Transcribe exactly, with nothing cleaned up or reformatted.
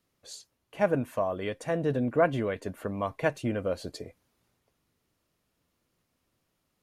Kevin Farley attended and graduated from Marquette University.